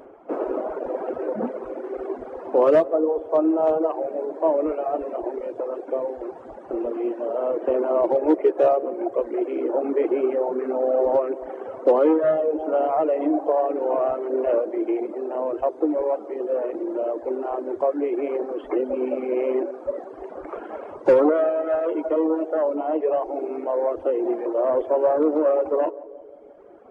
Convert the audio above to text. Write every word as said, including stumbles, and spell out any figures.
ولقد وصلنا لهم القول لعلهم يتذكرون الذين آتيناهم الكتاب من قبله هم به يؤمنون وإذا يتلى عليهم قالوا آمنا به إنه الحق من ربنا إنا كنا من قبله مسلمين أولئك يؤتون أجرهم مرتين بما صبروا وأدركوا